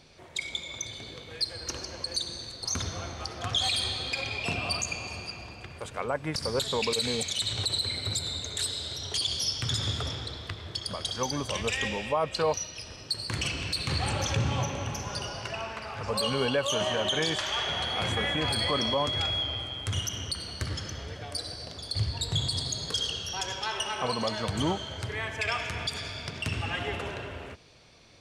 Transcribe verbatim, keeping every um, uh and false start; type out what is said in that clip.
Δασκαλάκης, στο δεύτερο Μπελονίου. Μπαλτζόγλου θα δώσει τον Μποβάτσο. Από τον Λίου ελεύθερος για τρεις. Αστοχή, θετικό rebound. Από τον Μπαλτζόγλου.